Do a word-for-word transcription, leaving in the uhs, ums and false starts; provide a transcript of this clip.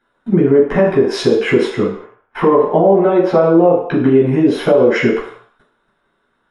"Me repenteth," said Tristram, "for of all knights I love to be in his fellowship."